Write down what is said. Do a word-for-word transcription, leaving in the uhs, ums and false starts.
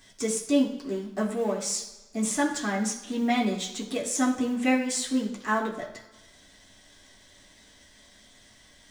distinctly a voice, and sometimes he managed to get something very sweet out of it.